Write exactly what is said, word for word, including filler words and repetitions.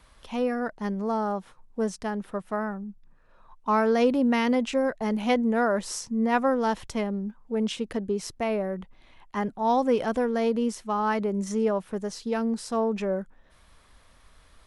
care and love was done for Vern. Our lady manager and head nurse never left him when she could be spared, and all the other ladies vied in zeal for this young soldier